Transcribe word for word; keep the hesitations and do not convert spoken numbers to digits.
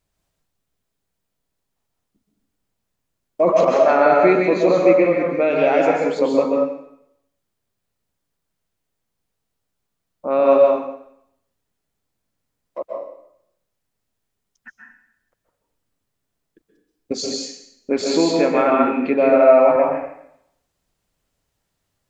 اكتر. انا في فزوره في كده في دماغي عايزك توصل لها. اه. الص- الصوت يا معلم كده. واحد.